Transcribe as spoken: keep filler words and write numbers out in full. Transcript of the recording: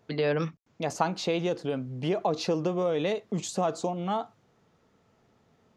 biliyorum. Ya sanki şey diye hatırlıyorum. Bir açıldı böyle üç saat sonra